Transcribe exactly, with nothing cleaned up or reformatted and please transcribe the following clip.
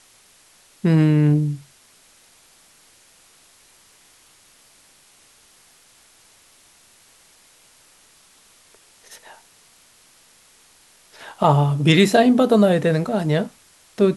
음, 아, 미리 사인 받아놔야 되는 거 아니야? 또